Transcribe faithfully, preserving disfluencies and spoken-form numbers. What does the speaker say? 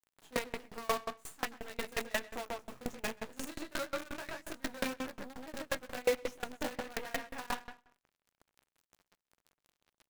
czuje takiego stania na jedzenie po godzinach. Zazwyczaj to robią tak, jak sobie biorą te bułki, do tego daje jakieś tam serwa, jajka